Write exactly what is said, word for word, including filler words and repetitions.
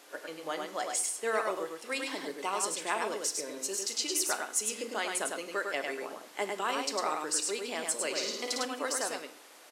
in one place. There are over three hundred thousand travel experiences to choose from, so you can find something for everyone. And Viator offers free cancellation and twenty-four seven